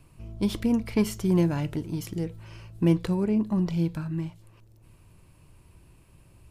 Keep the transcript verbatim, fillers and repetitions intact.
Ich bin Christine Weibel-Isler, Mentorin und Hebamme.